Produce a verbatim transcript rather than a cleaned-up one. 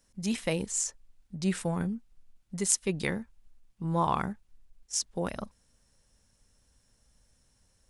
deface, deform, disfigure, mar, spoil.